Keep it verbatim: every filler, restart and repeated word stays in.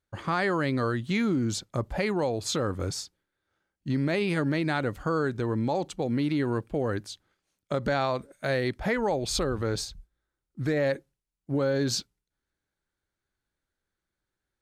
hiring or use a payroll service, you may or may not have heard there were multiple media reports about a payroll service that was